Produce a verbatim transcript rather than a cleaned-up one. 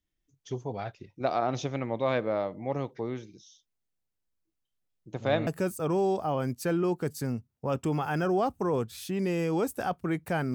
شوفه وابعت لي. لا انا شايف ان الموضوع هيبقى مرهق ويوزلس. انت فاهم؟ Aka tsaro a wancan lokacin, wato ma'anar WAPROAD shine West African